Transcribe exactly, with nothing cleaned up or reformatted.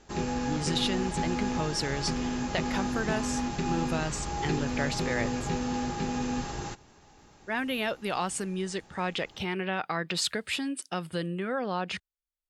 musicians and composers that comfort us, move us, and lift our spirits. Rounding out the Awesome Music Project Canada are descriptions of the neurological